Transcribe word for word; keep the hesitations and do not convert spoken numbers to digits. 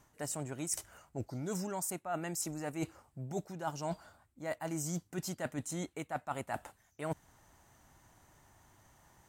du risque. Donc ne vous lancez pas, même si vous avez beaucoup d'argent. Allez-y petit à petit, étape par étape. Et on